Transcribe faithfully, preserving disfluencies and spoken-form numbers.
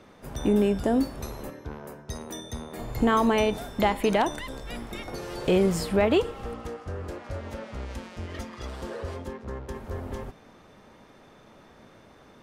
You need them. Now my Daffy Duck is ready.